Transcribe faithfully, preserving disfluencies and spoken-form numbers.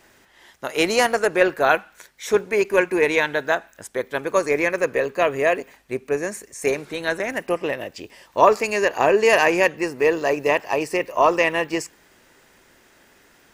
Now, area under the bell curve should be equal to area under the spectrum, because area under the bell curve here represents same thing as the total energy. All thing is that earlier I had this bell like that, I said all the energies